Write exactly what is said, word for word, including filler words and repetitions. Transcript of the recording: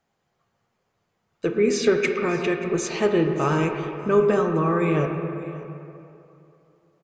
The research project was headed by Nobel laureate.